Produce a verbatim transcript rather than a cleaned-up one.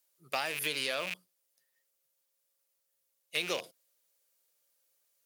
by video. Engel.